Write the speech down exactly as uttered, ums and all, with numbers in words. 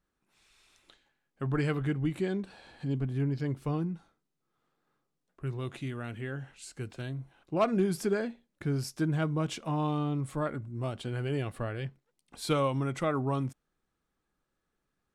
Everybody have a good weekend? Anybody do anything fun? Pretty low-key around here. It's a good thing. A lot of news today because didn't have much on Friday. Much. I didn't have any on Friday. So I'm going to try to run